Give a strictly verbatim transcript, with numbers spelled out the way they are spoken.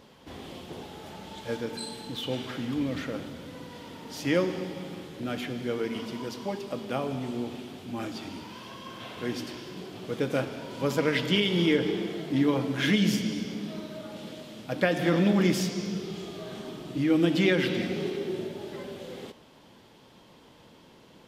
Этот усопший юноша сел, начал говорить, и Господь отдал его матери. То есть вот это возрождение ее к жизни. Опять вернулись ее надежды.